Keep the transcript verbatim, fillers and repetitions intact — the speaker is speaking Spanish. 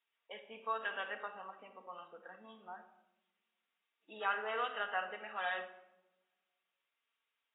es tipo tratar de pasar más tiempo con nosotras mismas y ya luego tratar de mejorar el